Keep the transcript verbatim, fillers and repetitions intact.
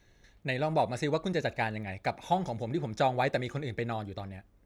ไหนลองบอกมาซิว่าคุณจะจัดการยังไงกับห้องของผมที่ผมจองไว้แต่มีคนอื่นไปนอนอยู่ตอนเนี้ย